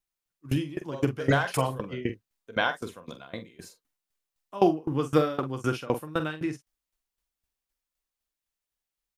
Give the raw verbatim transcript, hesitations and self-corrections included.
Like well, the, the big Max chunk. The, the Max is from the nineties. Oh, was the was the show from the nineties?